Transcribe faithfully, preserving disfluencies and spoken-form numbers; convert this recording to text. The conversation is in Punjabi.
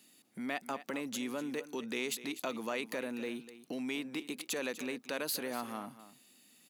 ਮੈਂ ਆਪਣੇ ਜੀਵਨ ਦੇ ਉਦੇਸ਼ ਦੀ ਅਗਵਾਈ ਕਰਨ ਲਈ ਉਮੀਦ ਦੀ ਇੱਕ ਝਲਕ ਲਈ ਤਰਸ ਰਿਹਾ ਹਾਂ।